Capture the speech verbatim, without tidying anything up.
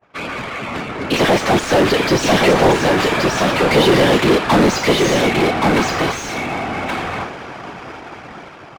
Il reste un solde de cinq euros, solde de cinq euros que je vais régler en espèces, que je vais régler en espèces.